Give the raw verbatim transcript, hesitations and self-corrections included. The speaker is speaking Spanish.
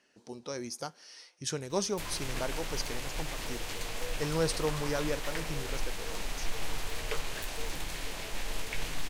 punto de vista y su negocio. Sin embargo, pues queremos compartir el nuestro muy abiertamente y muy respetuosamente.